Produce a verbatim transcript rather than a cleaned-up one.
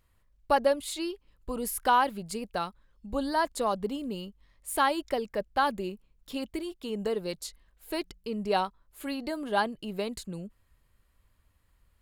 ਪਦਮਸ਼੍ਰੀ ਪੁਰਸਕਾਰ ਵਿਜੇਤਾ ਬੁੱਲਾ ਚੌਧਰੀ ਨੇ ਸਾਈ ਕੱਲਕੱਤਾ ਦੇ ਖੇਤਰੀ ਕੇਂਦਰ ਵਿੱਚ fit India freedom run event ਨੂੰ